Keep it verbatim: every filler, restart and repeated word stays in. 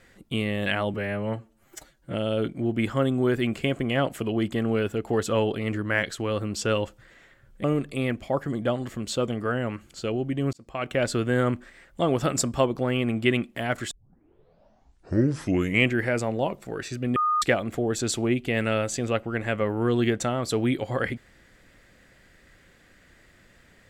in Alabama. Uh, we'll be hunting with and camping out for the weekend with, of course, old Andrew Maxwell himself, and Parker McDonald from Southern Graham. So we'll be doing some podcasts with them, along with hunting some public land and getting after. Hopefully, Andrew has on lock for us. He's been scouting for us this week, and uh, seems like we're going to have a really good time. So we are